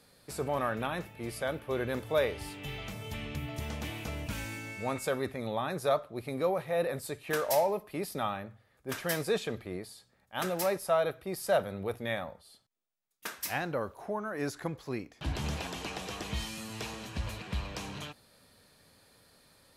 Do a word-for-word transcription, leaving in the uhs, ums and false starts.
on our ninth piece and put it in place. Once everything lines up, we can go ahead and secure all of piece nine, the transition piece, and the right side of piece seven with nails. And our corner is complete.